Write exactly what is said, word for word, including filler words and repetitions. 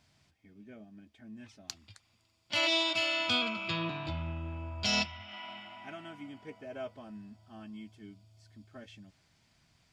Here we go. I'm going to turn this on. I don't know if you can pick that up on, on YouTube. It's compression.